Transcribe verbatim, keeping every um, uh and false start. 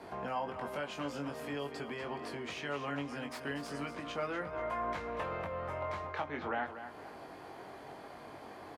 and all the professionals in the field to be able to share learnings and experiences with each other. Companies react